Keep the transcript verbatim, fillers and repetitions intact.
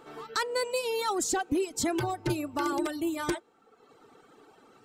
अन्ननी औषधी छे मोटी बावलिया।